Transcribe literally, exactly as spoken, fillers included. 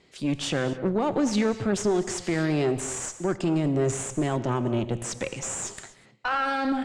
future. What was your personal experience working in this male-dominated space? Um,